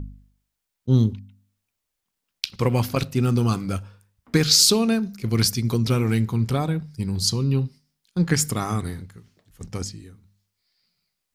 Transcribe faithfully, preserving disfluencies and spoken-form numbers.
Mm. Provo a farti una domanda. Persone che vorresti incontrare o reincontrare in un sogno? Anche strane, anche di fantasia.